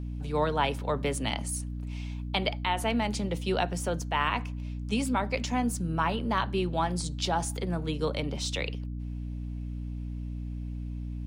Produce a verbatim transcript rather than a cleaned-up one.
of your life or business. And as I mentioned a few episodes back, these market trends might not be ones just in the legal industry.